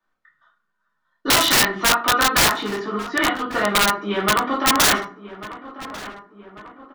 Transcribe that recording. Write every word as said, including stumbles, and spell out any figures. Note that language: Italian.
La scienza potrà darci le soluzioni a tutte le malattie, ma non potrà mai